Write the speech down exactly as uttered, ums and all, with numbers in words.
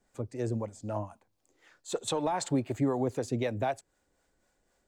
conflict is and what it's not. So, so last week, if you were with us again, that's